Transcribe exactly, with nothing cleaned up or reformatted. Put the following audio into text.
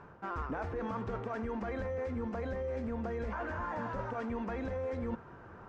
Nasema mtoto wa nyumba ile, nyumba ile, nyumba ile, mtoto wa nyumba ile, nyumba